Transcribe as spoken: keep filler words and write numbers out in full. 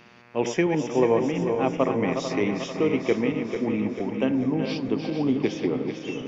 El seu enclavament ha permès ser històricament un important nus de comunicacions.